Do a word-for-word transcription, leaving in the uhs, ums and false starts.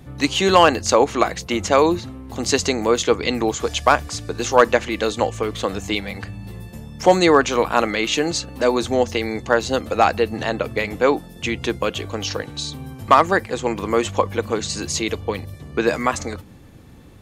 The Q-Line itself lacks details, consisting mostly of indoor switchbacks, but this ride definitely does not focus on the theming. From the original animations, there was more theming present, but that didn't end up getting built due to budget constraints. Maverick is one of the most popular coasters at Cedar Point, with it amassing a